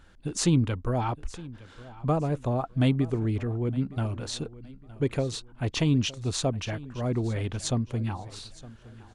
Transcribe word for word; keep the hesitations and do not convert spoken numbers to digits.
It seemed abrupt, but I thought maybe the reader wouldn't notice it, because I changed the subject right away to something else.